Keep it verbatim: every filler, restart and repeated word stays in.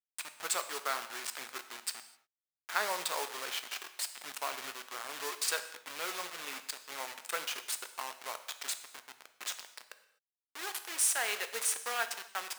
Put up your boundaries and quit beating. Hang on to old relationships and find a middle ground, or accept that you no longer need to hang on to friendships that aren't right just because. We often say that with sobriety comes